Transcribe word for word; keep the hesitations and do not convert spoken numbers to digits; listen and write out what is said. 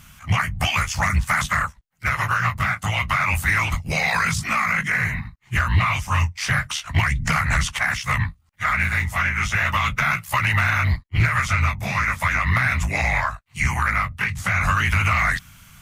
My bullets run faster. Never bring a bat to a battlefield. War is not a game. Your mouth wrote checks. My gun has cashed them. Got anything funny to say about that, funny man? Never send a boy to fight a man's war. You were in a big fat hurry to die.